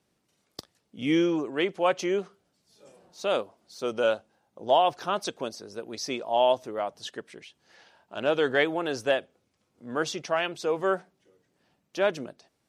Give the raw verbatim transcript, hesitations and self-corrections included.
You reap what you sow. So the law of consequences that we see all throughout the Scriptures. Another great one is that mercy triumphs over judgment.